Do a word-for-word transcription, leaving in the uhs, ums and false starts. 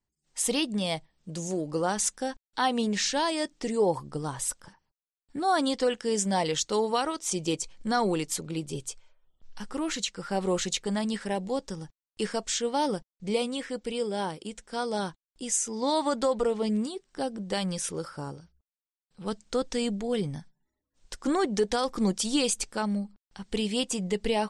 Средняя — двуглазка, а меньшая — трехглазка. Но они только и знали, что у ворот сидеть, на улицу глядеть. А крошечка-хаврошечка на них работала, их обшивала, для них и пряла, и ткала, и слова доброго никогда не слыхала. Вот то-то и больно. Ткнуть да толкнуть есть кому, а приветить да приохотить